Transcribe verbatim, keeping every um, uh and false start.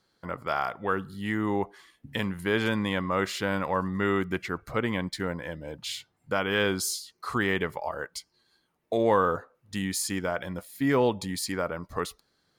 of that, where you envision the emotion or mood that you're putting into an image that is creative art? Or do you see that in the field? Do you see that in post